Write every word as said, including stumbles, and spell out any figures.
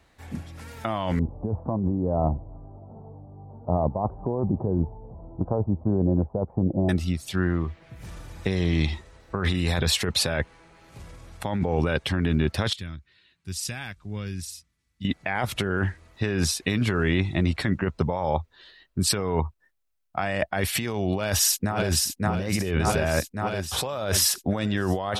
Um, just from the uh, uh, box score, because McCarthy threw an interception and he threw a, or he had a strip sack fumble that turned into a touchdown. The sack was after his injury and he couldn't grip the ball. And so I I feel less, not less, as not negative as that. Not as plus when you're watching